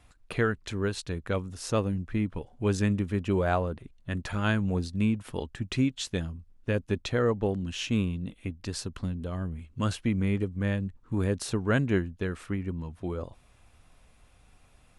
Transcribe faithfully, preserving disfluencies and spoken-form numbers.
characteristic of the Southern people was individuality, and time was needful to teach them that the terrible machine, a disciplined army, must be made of men who had surrendered their freedom of will.